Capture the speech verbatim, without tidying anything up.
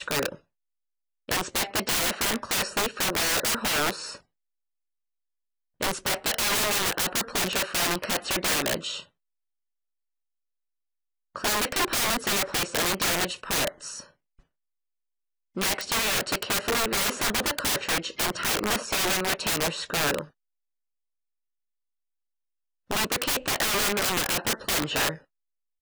screw. Inspect the diaphragm closely for wear or holes. Inspect the O-ring on the upper plunger for any cuts or damage. Clean the components and replace any damaged parts. Next, you want to carefully reassemble the cartridge and tighten the sealing retainer screw. Lubricate the O-ring on the upper plunger.